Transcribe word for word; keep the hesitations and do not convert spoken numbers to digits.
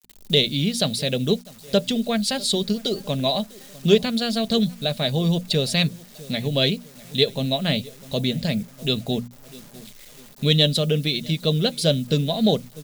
Để ý dòng xe đông đúc, tập trung quan sát số thứ tự con ngõ, người tham gia giao thông lại phải hồi hộp chờ xem ngày hôm ấy liệu con ngõ này có biến thành đường cụt. Nguyên nhân do đơn vị thi công lấp dần từng ngõ một